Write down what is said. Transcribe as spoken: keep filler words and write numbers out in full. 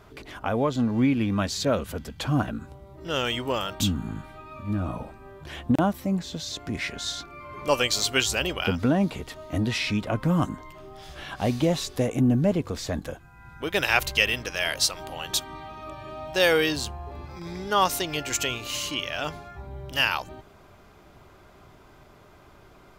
I wasn't really myself at the time. No, you weren't. Mm, no. Nothing suspicious. Nothing suspicious anywhere. The blanket and the sheet are gone. I guess they're in the medical center. We're gonna have to get into there at some point. There is nothing interesting here. Now,